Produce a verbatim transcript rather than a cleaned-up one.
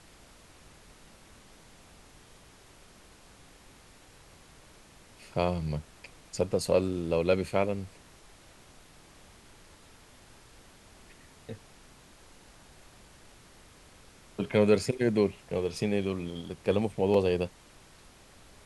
فاهمك. تصدق سؤال لولبي فعلا. دول كانوا دارسين ايه دول كانوا دارسين ايه دول اللي اتكلموا في موضوع زي ده؟